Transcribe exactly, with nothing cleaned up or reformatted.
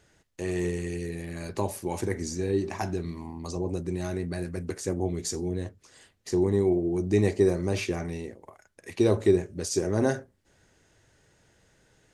إيه، طف وقفتك ازاي لحد ما ظبطنا الدنيا يعني، بقيت بقيت بكسبهم ويكسبونا يكسبوني، والدنيا كده ماشي يعني، كده وكده بس امانه.